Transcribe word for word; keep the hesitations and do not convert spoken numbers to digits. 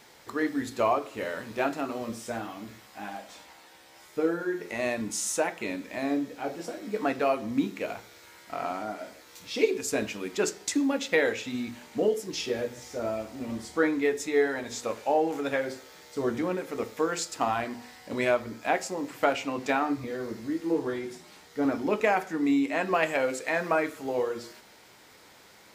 Grey Breeze Dog Care in downtown Owen Sound at third and second, and I've decided to get my dog Mika uh, shaved essentially. Just too much hair. She molts and sheds uh, you know, when the spring gets here, and it's stuff all over the house. So we're doing it for the first time, and we have an excellent professional down here with reasonable rates, gonna look after me and my house and my floors